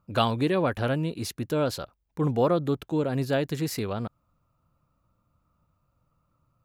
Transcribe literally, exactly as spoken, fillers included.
गांवगिऱ्या वाठारांनी इस्पितळ आसा, पूण बरो दोतोर आनी जाय तशी सेवा ना.